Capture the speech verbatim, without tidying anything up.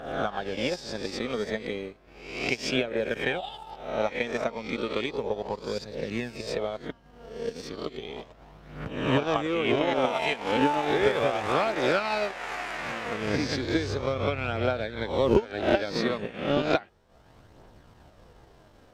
la mayoría, sesenta y seis, nos decían que, que sí habría tercero. La gente está con Tito Tolito, un poco por toda esa experiencia, se va a decir que yo no digo, yo, que está haciendo, ¿eh? Yo no digo barbaridad. Si ustedes se ponen a hablar ahí mejor de la inspiración.